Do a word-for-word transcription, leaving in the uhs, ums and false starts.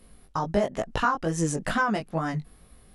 I'll bet that Papa's is a comic one.